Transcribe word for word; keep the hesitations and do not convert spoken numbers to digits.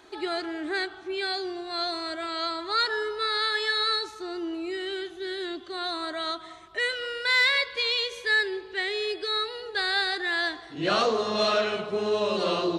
Gör hep yalvara, varmayasın yüzü kara. Ümmeti sen peygambere, yalvar kul ol